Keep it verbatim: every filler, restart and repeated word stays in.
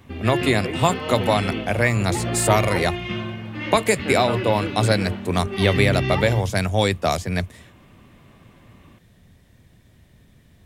Nokian Hakkavan rengassarja pakettiautoon asennettuna ja vieläpä Vehosen hoitaa sinne